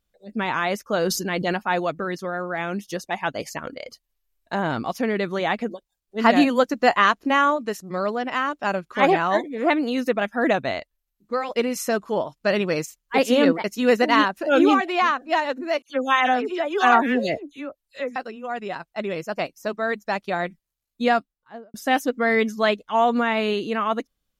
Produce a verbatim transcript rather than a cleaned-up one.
with my eyes closed and identify what birds were around just by how they sounded. Um, alternatively, I could look. Have you looked at the app now? This Merlin app out of Cornell? I haven't, I haven't used it, but I've heard of it. Girl, it is so cool. But anyways, it's I you. Am it's you as an app. Oh, you are the app. Yeah, you're right. I don't, yeah, you I are. Don't it. You, exactly, you are the app. Anyways, okay. So birds, backyard. Yep. I'm obsessed with birds. Like all my, you know, all the